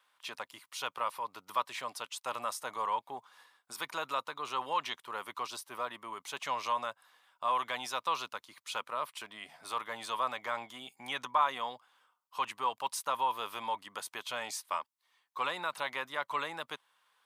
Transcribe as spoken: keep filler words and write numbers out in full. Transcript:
takich przepraw od dwa tysiące czternastego roku, zwykle dlatego, że łodzie, które wykorzystywali, były przeciążone, a organizatorzy takich przepraw, czyli zorganizowane gangi, nie dbają choćby o podstawowe wymogi bezpieczeństwa. Kolejna tragedia, kolejne pytanie.